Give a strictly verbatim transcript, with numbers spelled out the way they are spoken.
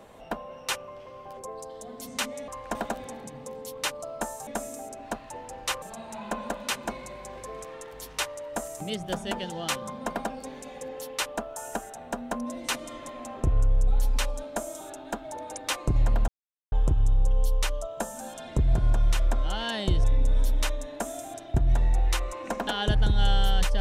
Missed the second one. Nice. Naalat ang uh,